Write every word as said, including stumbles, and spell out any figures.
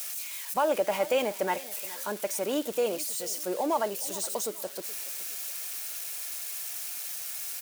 Valge tähe teenete märk antakse riigiteenistuses või omavalitsuses osutatud